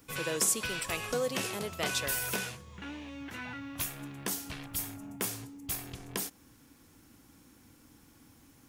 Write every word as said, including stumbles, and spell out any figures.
for those seeking tranquility and adventure.